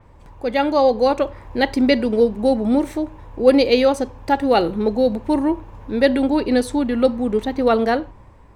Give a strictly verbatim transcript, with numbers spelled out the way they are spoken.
ko janngowo goto natti beddu goobu murfu woni e yoosa tatiwal mo goobu purru beddu ngu ina suudi lobbudu tatiwal ngal